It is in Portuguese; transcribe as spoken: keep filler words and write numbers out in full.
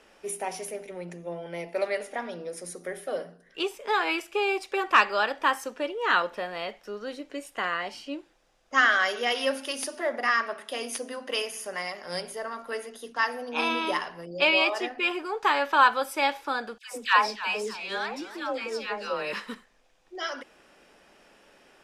Pistache é sempre muito bom, né? Pelo menos pra mim, eu sou super fã. Isso, não, é isso que eu ia te perguntar. Agora tá super em alta, né? Tudo de pistache. Tá, e aí eu fiquei super brava, porque aí subiu o preço, né? Antes era uma coisa que quase ninguém é, ligava. E eu agora... ia te perguntar, eu ia falar, você é fã do pistache desde antes ou desde agora? Não,